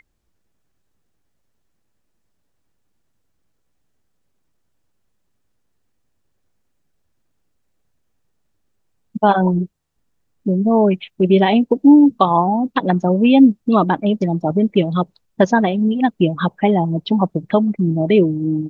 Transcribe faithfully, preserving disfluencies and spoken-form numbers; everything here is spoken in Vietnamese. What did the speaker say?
Vâng, đúng rồi, bởi vì là em cũng có bạn làm giáo viên, nhưng mà bạn em thì làm giáo viên tiểu học. Thật ra là em nghĩ là tiểu học hay là trung học phổ thông thì nó đều